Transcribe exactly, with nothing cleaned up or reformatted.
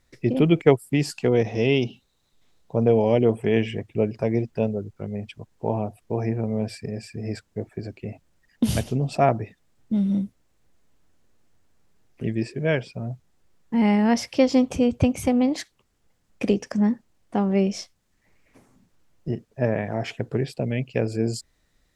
E tudo que eu fiz, que eu errei, quando eu olho, eu vejo, aquilo ali tá gritando ali pra mim, tipo, porra, ficou horrível mesmo esse, esse risco que eu fiz aqui. Mas tu não sabe. Uhum. E vice-versa, né? É, eu acho que a gente tem que ser menos crítico, né? Talvez. E, é, acho que é por isso também que às vezes